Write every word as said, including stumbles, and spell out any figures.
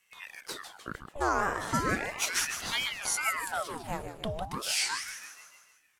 多的是。